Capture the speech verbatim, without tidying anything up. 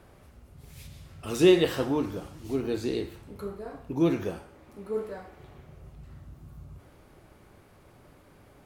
غزالة خجورجة جورجة ذئب جورجة جورجة جورجة